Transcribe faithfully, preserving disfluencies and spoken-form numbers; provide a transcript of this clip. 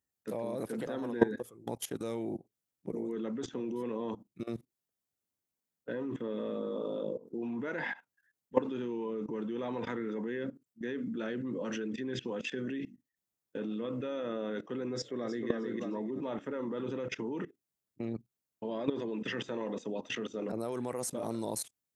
كانت آه، أنا كانت فاكر عمل بتعمل عقدة في الماتش ده و ورودريجو ولبّسهم جون آه. إمم. فاهم؟ ف وامبارح برضه جوارديولا عمل حاجة غبية، جايب لعيب أرجنتيني اسمه أتشيفري، الواد ده كل الناس تقول عليه جامد، موجود مع الفرقة من بقى له ثلاث شهور. إمم. هو عنده تمنتاشر سنة والّا سبعتاشر سنة. أنا أول مرّة أسمع ف عنه أصلًا.